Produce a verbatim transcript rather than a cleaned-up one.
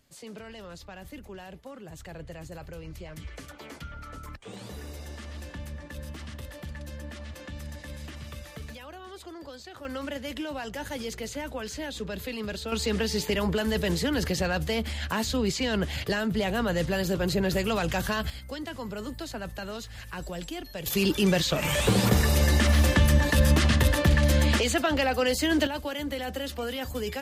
sin problemas para circular por las carreteras de la provincia. Con un consejo en nombre de Global Caja, y es que sea cual sea su perfil inversor, siempre existirá un plan de pensiones que se adapte a su visión. La amplia gama de planes de pensiones de Global Caja cuenta con productos adaptados a cualquier perfil inversor. Y sepan que la conexión entre la cuarenta y la tres podría adjudicar